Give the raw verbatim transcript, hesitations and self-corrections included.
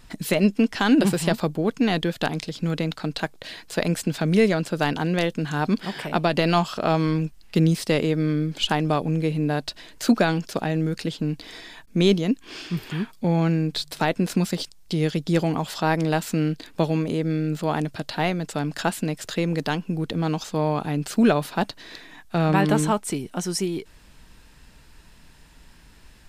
senden kann. Das mhm. ist ja verboten. Er dürfte eigentlich nur den Kontakt zur engsten Familie und zu seinen Anwälten haben. Okay. Aber dennoch ähm, genießt er eben scheinbar ungehindert Zugang zu allen möglichen Medien. Mhm. Und zweitens muss ich die Regierung auch fragen lassen, warum eben so eine Partei mit so einem krassen, extremen Gedankengut immer noch so einen Zulauf hat. Weil das hat sie. Also sie